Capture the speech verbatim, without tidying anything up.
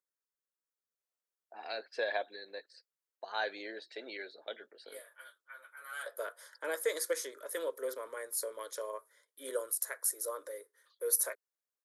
I could see it happening in the next five years, ten years, one hundred percent. Yeah, and, and, and I like that. And I think especially, I think what blows my mind so much are Elon's taxis, aren't they? Those taxis.